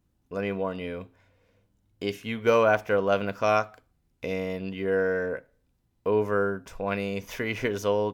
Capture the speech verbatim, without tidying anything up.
let me warn you, if you go after eleven o'clock and you're over twenty-three years old,